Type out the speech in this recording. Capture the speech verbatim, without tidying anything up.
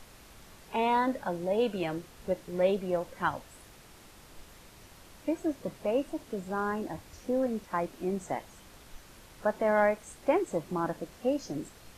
and a labium with labial palps. This is the basic design of chewing-type insects, but there are extensive modifications